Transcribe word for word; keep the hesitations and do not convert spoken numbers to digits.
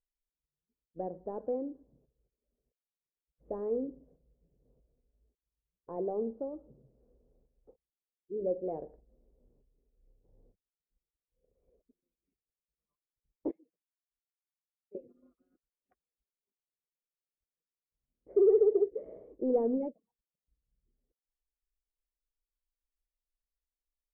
Verstappen, Sainz, Alonso y Leclerc. Y la mía,